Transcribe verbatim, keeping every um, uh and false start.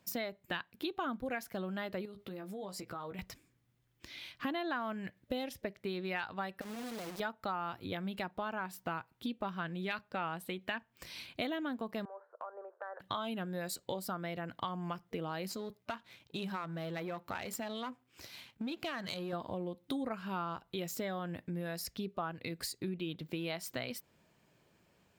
se, että Kipa on pureskellut näitä juttuja vuosikaudet. Hänellä on perspektiiviä vaikka muille jakaa ja mikä parasta, Kipahan jakaa sitä. Elämänkokemus on nimittäin aina myös osa meidän ammattilaisuutta, ihan meillä jokaisella. Mikään ei ole ollut turhaa ja se on myös Kipan yksi ydinviesteistä.